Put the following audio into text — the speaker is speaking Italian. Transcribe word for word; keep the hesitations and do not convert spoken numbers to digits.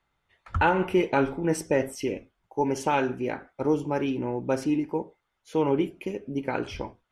Anche alcune spezie, come salvia, rosmarino o basilico, sono ricche di calcio.